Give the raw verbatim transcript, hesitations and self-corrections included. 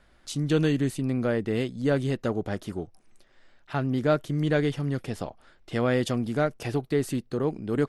진전을 이룰 수 있는가에 대해 이야기했다고 밝히고 한미가 긴밀하게 협력해서 대화의 전기가 계속될 수 있도록 노력